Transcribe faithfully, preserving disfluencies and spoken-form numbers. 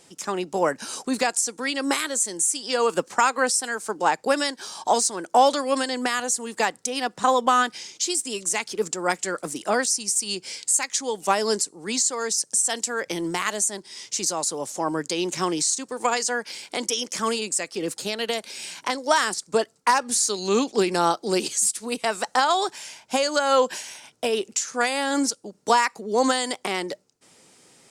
County Board. We've got Sabrina Madison, C E O of the Progress Center for Black Women, also an alderwoman in Madison. We've got Dana Pelabon. She's the executive director of the R C C Sexual Violence Resource Center in Madison. She's also a former Dane County supervisor and Dane County executive candidate. And last, but absolutely not least, we have Elle Halo, a trans Black woman and